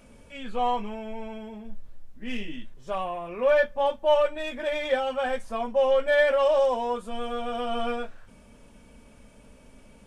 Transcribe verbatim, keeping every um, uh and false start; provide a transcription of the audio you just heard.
Ils en ont huit. Jean-Louis Pomponi gris avec son bonnet rose.